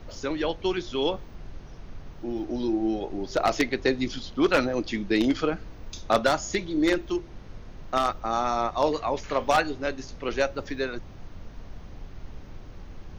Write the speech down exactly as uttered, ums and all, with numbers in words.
e autorizou o, o, o, a Secretaria de Infraestrutura, né, o antigo DEINFRA, a dar seguimento a, a, aos, aos trabalhos, né, desse projeto da federação.